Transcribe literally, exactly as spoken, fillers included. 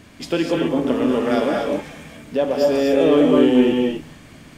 Histórico, pero pronto lo he logrado. Ya va a ser hoy,